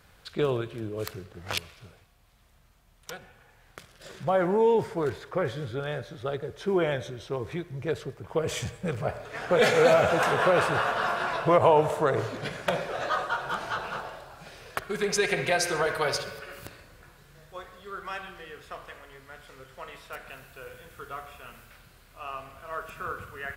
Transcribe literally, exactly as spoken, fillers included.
skill that you ought to develop today. Good. My rule for questions and answers, I got two answers, so if you can guess what the question is, if I question the question, we're home free. Who thinks they can guess the right question? Well, you reminded me of something when you mentioned the twenty-second uh, introduction. Um, at our church, we actually